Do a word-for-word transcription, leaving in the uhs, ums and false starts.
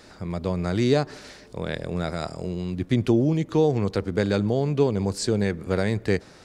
Madonna Lia, una, un dipinto unico, uno tra i più belli al mondo, un'emozione veramente